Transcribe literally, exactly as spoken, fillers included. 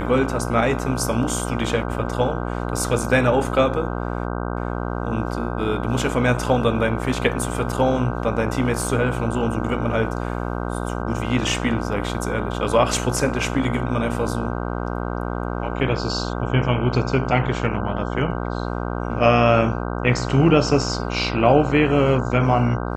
gewollt hast, mehr Items, dann musst du dich einfach vertrauen. Das ist quasi deine Aufgabe. Und äh, du musst einfach mehr trauen, dann deinen Fähigkeiten zu vertrauen, dann deinen Teammates zu helfen und so. Und so gewinnt man halt so gut wie jedes Spiel, sage ich jetzt ehrlich. Also achtzig Prozent der Spiele gewinnt man einfach so. Okay, das ist auf jeden Fall ein guter Tipp. Dankeschön nochmal dafür. Äh, denkst du, dass das schlau wäre, wenn man